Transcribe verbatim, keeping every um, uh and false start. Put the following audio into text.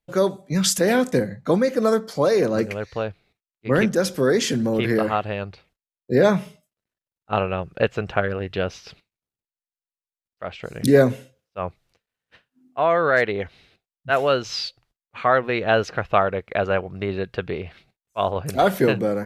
go, you know, stay out there. Go make another play. Like another play. We're keep, in desperation mode keep here. Keep the hot hand. Yeah. I don't know. It's entirely just frustrating. Yeah. So, alrighty. That was hardly as cathartic as I needed it to be. Following. I feel better.